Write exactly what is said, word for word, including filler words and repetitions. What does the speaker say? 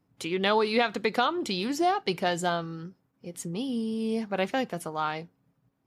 Do you know what you have to become to use that? Because, um, it's me. But I feel like that's a lie.